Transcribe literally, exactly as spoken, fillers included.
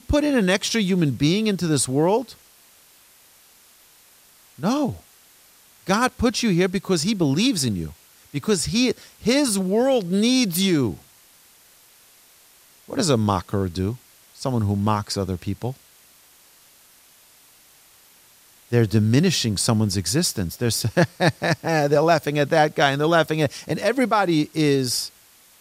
put in an extra human being into this world? No. God put you here because he believes in you, because he, his world needs you. What does a mocker do? Someone who mocks other people. They're diminishing someone's existence. They're they're laughing at that guy, and they're laughing at, and everybody is